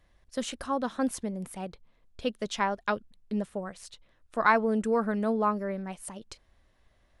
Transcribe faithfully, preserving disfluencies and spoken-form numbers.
So she called a huntsman and said, "Take the child out in the forest, for I will endure her no longer in my sight."